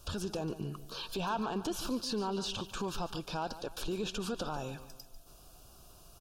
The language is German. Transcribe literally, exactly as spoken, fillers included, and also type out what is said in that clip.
Präsidenten. Wir haben ein dysfunktionales Strukturfabrikat der Pflegestufe drei.